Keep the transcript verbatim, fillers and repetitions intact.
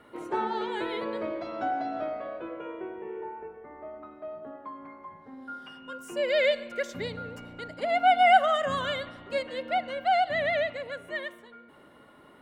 sein und sind geschwind in ewige herein, genicken, nivelle, gesessen.